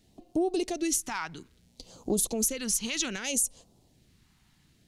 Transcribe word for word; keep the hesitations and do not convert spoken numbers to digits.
pública do Estado. Os conselhos regionais